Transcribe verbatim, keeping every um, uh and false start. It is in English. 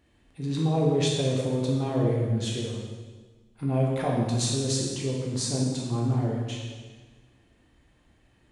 It is my wish, therefore, to marry you, monsieur, and I have come to solicit your consent to my marriage.